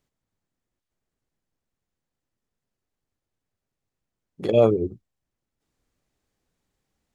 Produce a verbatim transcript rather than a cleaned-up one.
جامد.